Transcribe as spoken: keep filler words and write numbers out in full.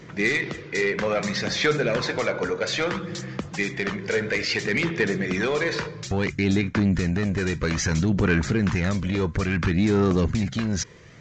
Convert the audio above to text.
de eh, modernización de la O C E con la colocación de treinta y siete mil telemedidores. Fue electo intendente de Paysandú por el Frente Amplio por el periodo dos mil quince.